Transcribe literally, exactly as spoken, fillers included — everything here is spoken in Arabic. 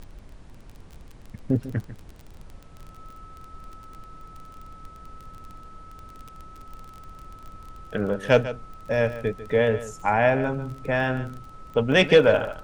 اللي خد آخر كأس عالم كان. طب ليه كده؟